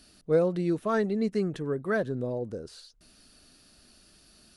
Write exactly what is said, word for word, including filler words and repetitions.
Well, do you find anything to regret in all this?